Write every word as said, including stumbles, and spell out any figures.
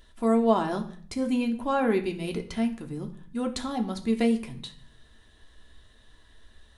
For a while, till the inquiry be made at Tankerville, your time must be vacant.